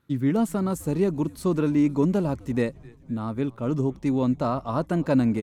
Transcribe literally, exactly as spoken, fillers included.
ಈ ವಿಳಾಸನ ಸರ್ಯಾಗ್ ಗುರ್ತಿಸೋದ್ರಲ್ಲಿ ಗೊಂದಲ ಆಗ್ತಿದೆ. ನಾವೆಲ್ ಕಳ್ದ್ ಹೋಗ್ತೀವೋ ಅಂತ ಆತಂಕ ನಂಗೆ.